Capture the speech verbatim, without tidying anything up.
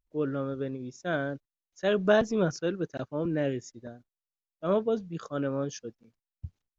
قولنامه بنویسن سر بعضی مسائل به تفاهم نرسیدن و ما باز بی خانمان شدیم.